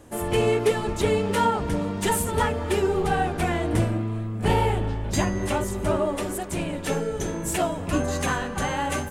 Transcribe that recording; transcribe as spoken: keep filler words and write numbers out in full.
Steve, you'll jingle just like you were brand new. Then Jack Frost froze a teardrop, so each time that